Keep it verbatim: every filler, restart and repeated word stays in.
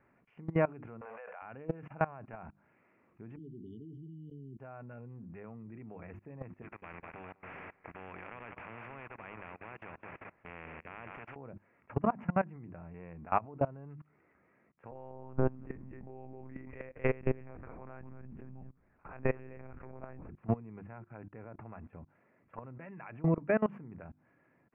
심리학이 들었는데 나를 사랑하자. 요즘 이제 나를 사랑하자는 내용들이 뭐 에스엔에스에도 많이 나오고 뭐 여러 가지 방송에도 많이 나오고 하죠. 예, 나한테 소홀한. 저도 마찬가지입니다. 예, 나보다는 저는 이제 뭐 우리 애를 생각하거나 이제 뭐 아내를 생각하거나 이제 부모님을 생각할 때가 더 많죠. 저는 맨 나중으로 빼놓습니다.